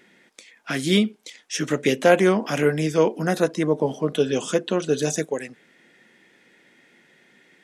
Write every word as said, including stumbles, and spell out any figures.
Allí, su propietario ha reunido un atractivo conjunto de objetos desde hace cuarenta años.